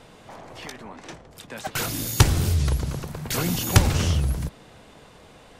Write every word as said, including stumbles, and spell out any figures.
Killed one. That's good. Rings close.